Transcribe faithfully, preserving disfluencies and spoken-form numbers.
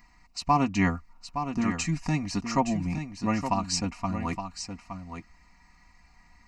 Spotted Deer, Spotted there deer. are two things that there trouble me, Running Fox said finally. Fox said finally.